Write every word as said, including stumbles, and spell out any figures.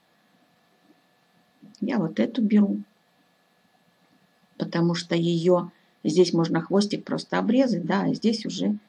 Я вот эту беру, потому что ее, здесь можно хвостик просто обрезать, да, а здесь уже